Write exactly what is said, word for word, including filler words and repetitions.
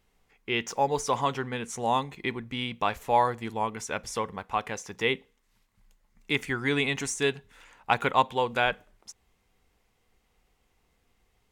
It's almost one hundred minutes long. It would be by far the longest episode of my podcast to date. If you're really interested, I could upload that